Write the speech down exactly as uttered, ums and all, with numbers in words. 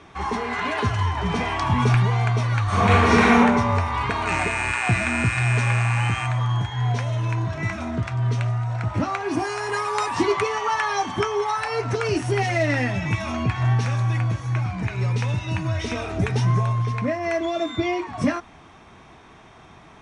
Man, what a big time.